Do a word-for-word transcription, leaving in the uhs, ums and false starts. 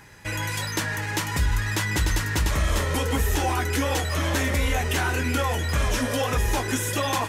But before I go, baby, I gotta know, you wanna fuck a star?